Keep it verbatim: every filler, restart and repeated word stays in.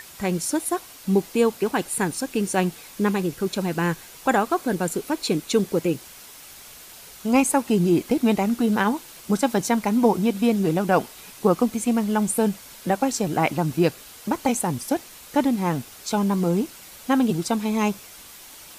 thành xuất sắc mục tiêu kế hoạch sản xuất kinh doanh năm hai nghìn không trăm hai mươi ba, qua đó góp phần vào sự phát triển chung của tỉnh. Ngay sau kỳ nghỉ Tết Nguyên đán Quý Mão, một trăm phần trăm cán bộ, nhân viên, người lao động của công ty xi măng Long Sơn đã quay trở lại làm việc, bắt tay sản xuất các đơn hàng cho năm mới. Năm hai nghìn không trăm hai mươi hai,